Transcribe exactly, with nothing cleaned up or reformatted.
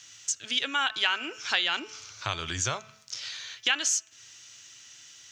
Wie immer Jan. Hi Jan. Hallo Lisa. Jan, es